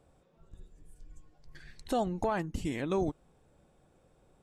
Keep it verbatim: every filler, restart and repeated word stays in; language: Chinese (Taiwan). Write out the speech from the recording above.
纵贯铁路